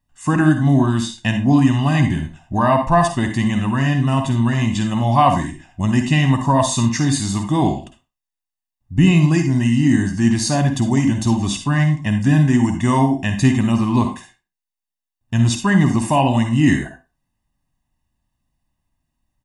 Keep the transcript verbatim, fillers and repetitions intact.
Frederick Moores and William Langdon were out prospecting in the Rand Mountain Range in the Mojave when they came across some traces of gold. Being late in the year, they decided to wait until the spring and then they would go and take another look. In the spring of the following year,